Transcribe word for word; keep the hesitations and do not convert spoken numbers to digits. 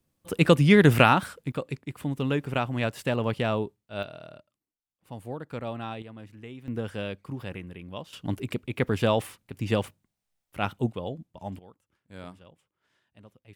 Ik had hier de vraag. Ik, ik, ik vond het een leuke vraag om jou te stellen wat jouw uh, van voor de corona jouw meest levendige kroegherinnering was. Want ik heb, ik heb er zelf, ik heb die zelf vraag ook wel beantwoord. Ja. Mezelf. En dat heeft